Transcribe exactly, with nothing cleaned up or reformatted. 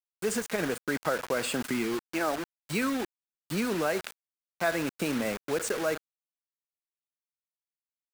this is kind of a three-part question for you. You know, you you like having a teammate. What's it like